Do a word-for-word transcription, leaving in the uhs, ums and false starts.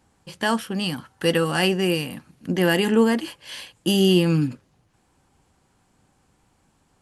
Estados Unidos, pero hay de, de varios lugares y